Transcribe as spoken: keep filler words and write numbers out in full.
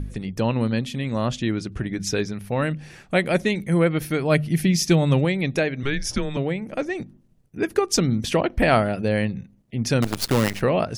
Anthony Don we're mentioning, last year was a pretty good season for him. Like, I think whoever, like, if he's still on the wing and David Mead's still on the wing, I think they've got some strike power out there in, in terms of scoring tries.